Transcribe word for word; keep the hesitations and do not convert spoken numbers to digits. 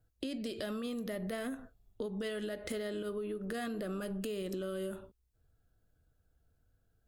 Idi Amin Dada obedo latelo lobo Uganda mager loyo.